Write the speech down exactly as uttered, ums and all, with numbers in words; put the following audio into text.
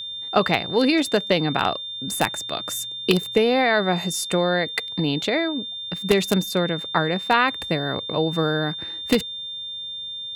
Okay, well, here's the thing about sex books. If they're of a historic nature, if there's some sort of artifact, they're over fifty